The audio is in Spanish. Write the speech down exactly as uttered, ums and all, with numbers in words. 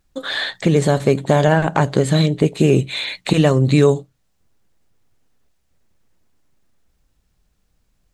que les afectara a toda esa gente que, que la hundió.